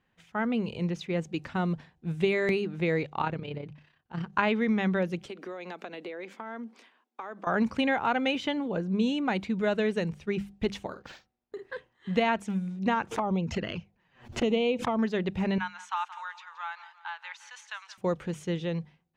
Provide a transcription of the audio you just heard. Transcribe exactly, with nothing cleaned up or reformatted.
farming industry has become very, very automated. Uh, I remember as a kid growing up on a dairy farm, our barn cleaner automation was me, my two brothers, and three pitchforks. That's not farming today. Today, farmers are dependent on the software to run uh, their systems for precision